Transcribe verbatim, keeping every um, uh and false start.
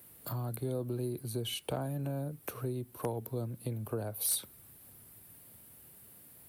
Arguably the Steiner tree problem in graphs.